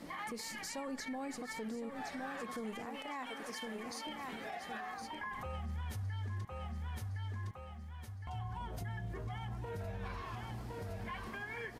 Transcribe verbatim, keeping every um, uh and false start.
Het is zoiets moois wat we doen. Ik wil het uitdragen. Het is zo missie.